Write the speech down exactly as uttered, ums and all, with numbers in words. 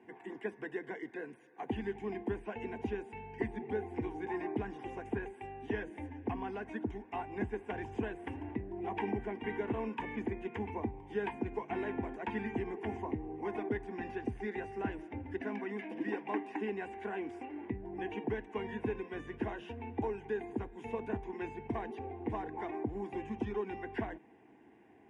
In case begega it ends, akili tu ni pesa in a chest. Easy bets ndo zilini plunge to success. Yes, I'm allergic to unnecessary stress. Nakumbuka npiga round kapisi kitupa. Yes, niko alive but akili imekufa. Whether bet mention serious life. Kitambo used to be about heinous crimes. Nikibet kwa ngize nimezi cash. All days za kusota tumezi patch. Parka, uzo, jujiro nimekaji.